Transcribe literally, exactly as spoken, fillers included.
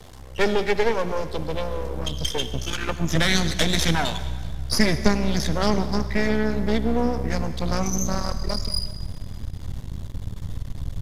¿Qué es lo que tenemos? Hemos encontrado más antecedentes. Sobre los funcionarios, ¿hay lesionados? Sí, están lesionados los dos que el vehículo, ya no instalaron la planta.